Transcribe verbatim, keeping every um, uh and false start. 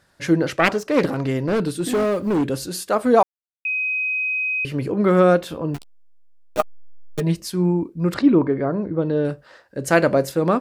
schön erspartes Geld rangehen, ne? Das ist ja, nö, das ist dafür ja auch. Ich mich umgehört und bin ich zu Nutrilo gegangen über eine Zeitarbeitsfirma.